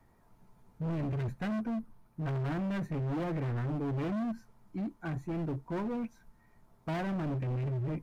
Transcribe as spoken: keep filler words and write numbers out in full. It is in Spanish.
Mientras tanto, la banda seguía grabando demos y haciendo covers para mantenerse